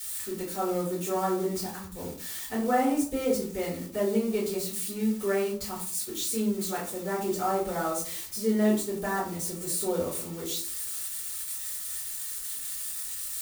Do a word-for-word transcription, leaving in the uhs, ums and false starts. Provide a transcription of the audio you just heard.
with the colour of a dry winter apple, and where his beard had been there lingered yet a few grey tufts which seemed like the ragged eyebrows to denote the badness of the soil from which